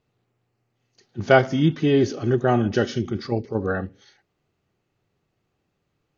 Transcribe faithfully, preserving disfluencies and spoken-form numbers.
In fact, the E P A's underground injection control program